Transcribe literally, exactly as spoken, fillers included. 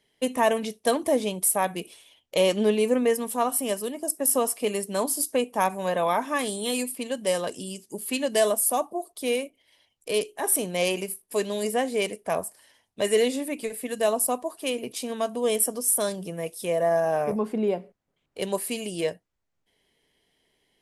Suspeitaram de tanta gente, sabe? É, no livro mesmo fala assim, as únicas pessoas que eles não suspeitavam eram a rainha e o filho dela. E o filho dela só porque, e- assim, né? Ele foi num exagero e tal. Mas ele justifica que o filho dela só porque ele tinha uma doença do sangue, né? Que era Hemofilia. hemofilia.